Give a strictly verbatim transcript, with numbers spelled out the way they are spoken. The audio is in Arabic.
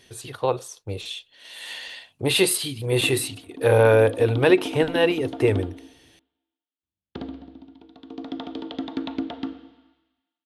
سي خالص ماشي. ماشي يا سيدي، ماشي يا سيدي. آه الملك هنري الثامن.